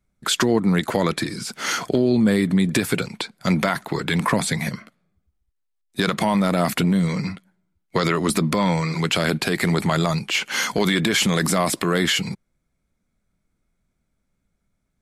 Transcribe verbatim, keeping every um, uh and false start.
extraordinary qualities, all made me diffident and backward in crossing him. Yet upon that afternoon, whether it was the bone which I had taken with my lunch, or the additional exasperation